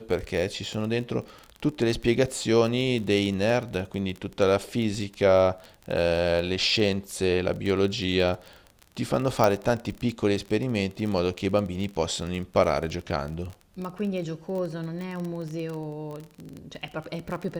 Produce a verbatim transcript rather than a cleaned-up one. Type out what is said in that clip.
perché ci sono dentro tutte le spiegazioni dei nerd, quindi tutta la fisica, eh, le scienze, la biologia. Ti fanno fare tanti piccoli esperimenti in modo che i bambini possano imparare giocando. Ma quindi è giocoso, non è un museo, cioè è, pro- è proprio per